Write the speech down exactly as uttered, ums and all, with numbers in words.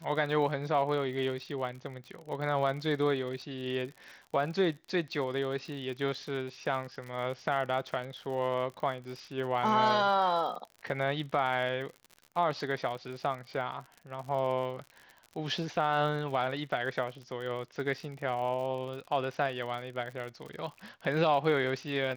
我感觉我很少会有一个游戏玩这么久，我可能玩最多的游戏也，玩最最久的游戏也就是像什么《塞尔达传说》《旷野之息》玩了， uh... 可能一百二十个小时上下，然后巫师三玩了一百个小时左右，这个信条奥德赛也玩了一百个小时左右，很少会有游戏